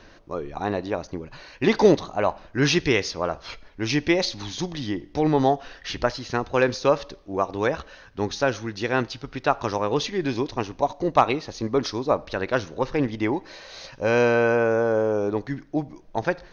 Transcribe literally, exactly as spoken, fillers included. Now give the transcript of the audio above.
Bon, il n'y a rien à dire à ce niveau-là. Les contres, alors, le G P S, voilà. Le G P S, vous oubliez. Pour le moment, je ne sais pas si c'est un problème soft ou hardware. Donc ça, je vous le dirai un petit peu plus tard quand j'aurai reçu les deux autres. Hein, je vais pouvoir comparer, ça c'est une bonne chose. Au pire des cas, je vous referai une vidéo. Euh, donc, en fait,